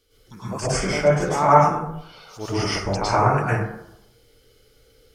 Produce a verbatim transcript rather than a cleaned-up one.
Ausgeschaltet waren, wurde spontan ein